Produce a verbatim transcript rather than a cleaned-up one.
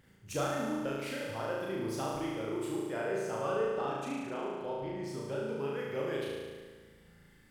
જ્યારે હું દક્ષિણ ભારતની મુસાફરી કરું છું ત્યારે સવારે તાજી ગ્રાઉન્ડ કોફીની સુગંધ મને ગમે છે.